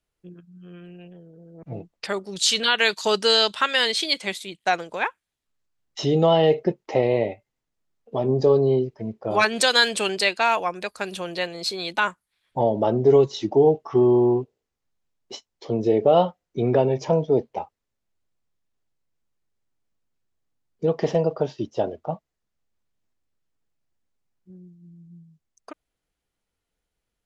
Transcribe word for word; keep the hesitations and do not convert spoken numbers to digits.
음, 음, 결국 진화를 거듭하면 신이 될 수 있다는 거야? 진화의 끝에 완전히, 그러니까, 완전한 존재가 완벽한 존재는 신이다? 어, 만들어지고 그 시- 존재가 인간을 창조했다. 이렇게 생각할 수 있지 않을까? 음.